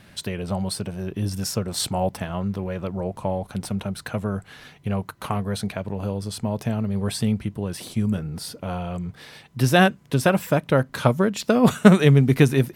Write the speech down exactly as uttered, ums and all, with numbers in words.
state is almost sort of is this sort of small town, the way that roll call can sometimes cover, you know, Congress and Capitol Hill as a small town. I mean, we're seeing people as humans. Um, does that does that affect our coverage, though? I mean, because if